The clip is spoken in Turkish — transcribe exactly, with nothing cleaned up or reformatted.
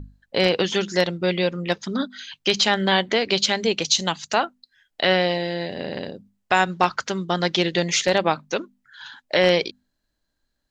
Ee, özür dilerim bölüyorum lafını. Geçenlerde, geçen değil geçen hafta ee, ben baktım bana geri dönüşlere baktım. Ee,